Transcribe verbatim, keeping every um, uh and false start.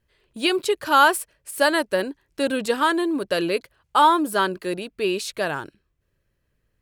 یم چھ خاص صنعتن تہٕ رجحانن متعلق عام زانٛکٲری پیش کران۔